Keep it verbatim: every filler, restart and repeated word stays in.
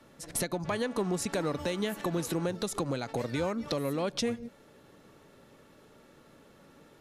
Se acompañan con música norteña, como instrumentos como el acordeón, tololoche,